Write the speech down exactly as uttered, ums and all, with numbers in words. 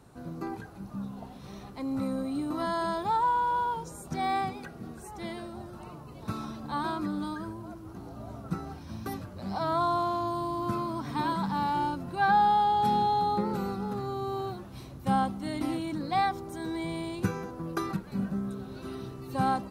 I knew you were lost and still I'm alone, but oh, how I've grown. Thought that he left me, thought